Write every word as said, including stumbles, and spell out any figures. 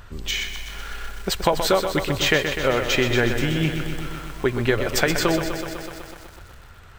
This pops up, we can check our change I D, we can give it a title.